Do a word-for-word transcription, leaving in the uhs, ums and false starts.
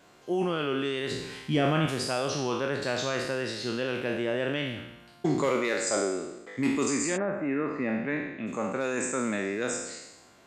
Uno de los líderes y ha manifestado su voz de rechazo a esta decisión de la alcaldía de Armenia. Un cordial saludo. Mi posición ha sido siempre en contra de estas medidas